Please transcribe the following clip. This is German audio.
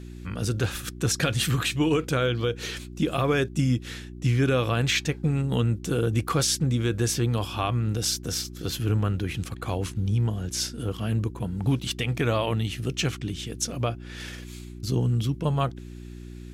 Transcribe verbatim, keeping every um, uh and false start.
Also das, das kann ich wirklich beurteilen, weil die Arbeit, die, die wir da reinstecken und äh, die Kosten, die wir deswegen auch haben, das, das, das würde man durch den Verkauf niemals äh, reinbekommen. Gut, ich denke da auch nicht wirtschaftlich jetzt, aber so ein Supermarkt